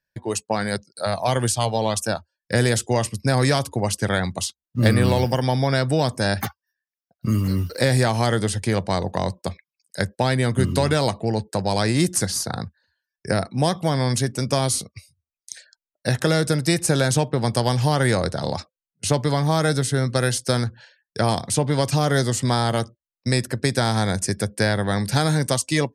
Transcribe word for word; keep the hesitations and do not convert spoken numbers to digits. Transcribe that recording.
aikuispainijat, Arvi Savolaista ja Elias Kuosmasta, ne on jatkuvasti rempas. Mm. Ei niillä ollut varmaan moneen vuoteen mm. ehjää harjoitus- ja kilpailukautta. Et paini on kyllä mm. todella kuluttava laji itsessään. Ja Makvan on sitten taas ehkä löytänyt itselleen sopivan tavan harjoitella. Sopivan harjoitusympäristön ja sopivat harjoitusmäärät, mitkä pitää hänet sitten terveen. Mutta hänhän taas kilp-